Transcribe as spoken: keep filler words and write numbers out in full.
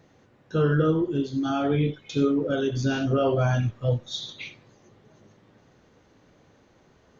Turlough is married to Alexandra Van Hulst.